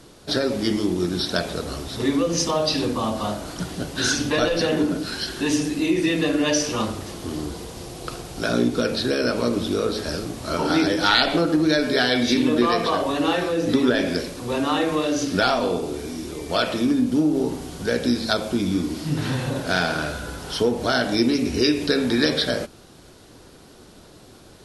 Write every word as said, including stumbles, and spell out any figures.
I'll give you instruction also. We will instruct you, Papa. This is better than, this is easier than restaurant. Hmm. Now you consider amongst yourself. Oh, I, I have no difficulty, I will give you direction. Papa, when I was do in, like that. When I was... Now, what you will do, that is up to you. uh, so far, giving hint and direction.